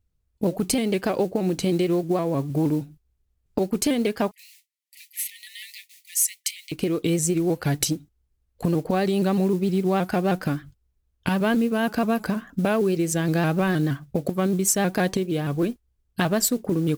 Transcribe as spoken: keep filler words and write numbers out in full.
Okutendeka okw'omutendera ogwa waggulu. Okutendeka ssettendekero eziriwo kati. Kuno kwalinga mu lubiri lwa Kabaka. Abaami ba Kabaka baweerezanga abaana okuva mu bisaakaate byabwe abasukkulumye